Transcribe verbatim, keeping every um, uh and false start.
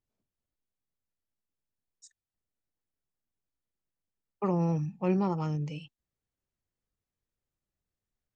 그럼 얼마나 많은데.